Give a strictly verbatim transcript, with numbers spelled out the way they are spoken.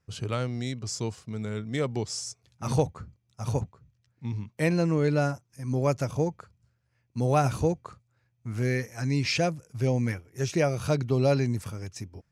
השאלה היא מי בסוף מנהל, מי הבוס? החוק, החוק. Mm-hmm. אין לנו אלא מורת החוק, מורה החוק, ואני שב ואומר, יש לי הערכה גדולה לנבחרי ציבור.